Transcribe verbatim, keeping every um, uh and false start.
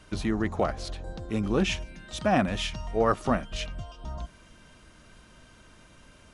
as you request, English, Spanish, or French.